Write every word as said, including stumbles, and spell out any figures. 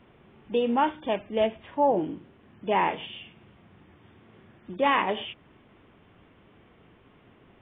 They must have left home, dash, dash,